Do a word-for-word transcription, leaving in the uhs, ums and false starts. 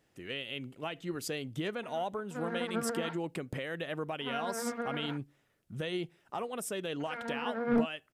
And like you were saying, given Auburn's remaining schedule compared to everybody else, I mean, they, I don't want to say they lucked out, but